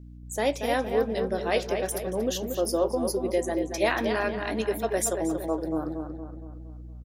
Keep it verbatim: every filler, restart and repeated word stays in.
Seither wurden im Bereich der gastronomischen Versorgung sowie der Sanitäranlagen einige Verbesserungen vorgenommen.